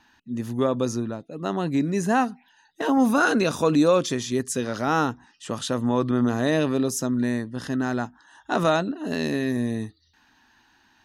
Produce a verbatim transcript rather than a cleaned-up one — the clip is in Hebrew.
לפגוע בזולת. אדם רגיל נזהר. כמובן, יכול להיות שיש יצר הרע, שהוא עכשיו מאוד ממהר ולא שם לב וכן הלאה. אבל אה,